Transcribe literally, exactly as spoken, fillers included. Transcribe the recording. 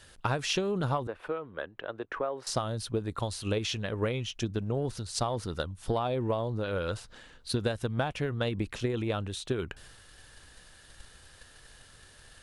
I have shown how the firmament and the twelve signs with the constellation arranged to the north and south of them fly around the earth so that the matter may be clearly understood.